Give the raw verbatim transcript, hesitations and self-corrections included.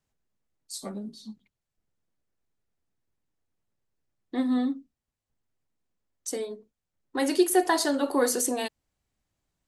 Discordamos. Uhum, sim. Mas o que que você tá achando do curso, assim?